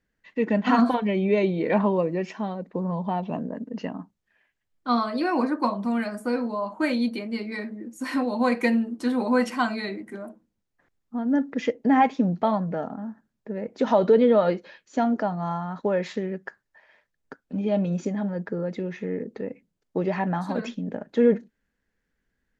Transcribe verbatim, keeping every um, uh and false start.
就可能他放着粤语，然后我就唱普通话版本的这样。嗯，因为我是广东人，所以我会一点点粤语，所以我会跟，就是我会唱粤语歌。啊，那不是，那还挺棒的。对，就好多那种香港啊，或者是歌那些明星他们的歌，就是对我觉得还蛮好是，听的，就是